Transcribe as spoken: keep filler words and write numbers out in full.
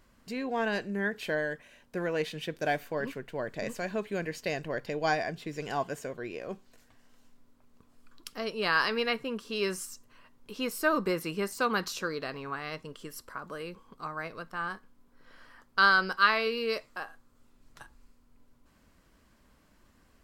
do want to nurture the relationship that I've forged with Duarte. So I hope you understand, Duarte, why I'm choosing Elvis over you. Uh, yeah, I mean, I think he's he's so busy. He has so much to read anyway. I think he's probably all right with that. Um, I... Uh,